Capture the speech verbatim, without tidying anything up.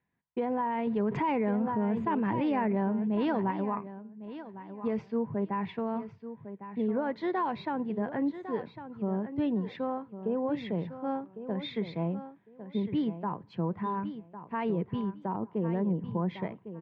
原来犹太人和撒玛利亚人没有来往。耶稣回答说：你若知道上帝的恩赐和对你说给我水喝的是谁，你必早求他，他也必早给了你活水。